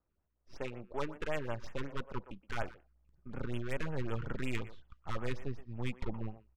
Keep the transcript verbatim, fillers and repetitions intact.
Se encuentra en la selva tropical, riberas de los ríos, a veces muy común.